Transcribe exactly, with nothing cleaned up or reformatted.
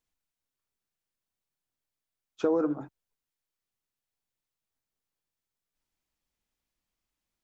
شاورما.